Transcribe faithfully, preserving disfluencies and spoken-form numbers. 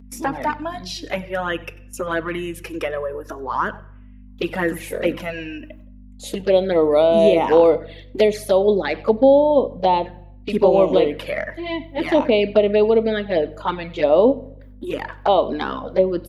stuff right. that much. I feel like celebrities can get away with a lot because sure. they can sweep it under the rug, yeah. or they're so likable that people, people won't really like, care. Eh, it's yeah. okay. But if it would have been like a common Joe, yeah. Oh no, they would